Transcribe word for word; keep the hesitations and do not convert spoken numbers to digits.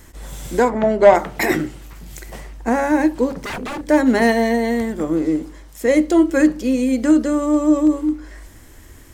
Donc mon gars, à côté de ta mère, fais ton petit dodo.